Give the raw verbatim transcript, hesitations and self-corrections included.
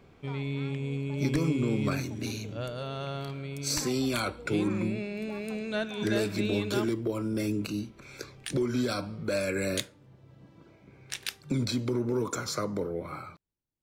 You don't know my name. Sing Atolu, Legi Botele Bonengi, Boli Abere, Nji Boroboro Kasaborwa.